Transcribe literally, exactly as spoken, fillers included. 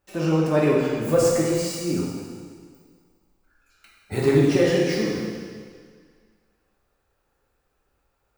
Ты животворил, воскресил. Это величайшее чудо.